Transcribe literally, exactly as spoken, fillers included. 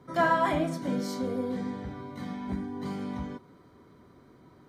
ก็ให้ไปเชื่อ